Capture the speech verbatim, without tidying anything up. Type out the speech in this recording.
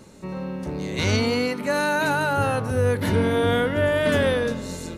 And you ain't got the courage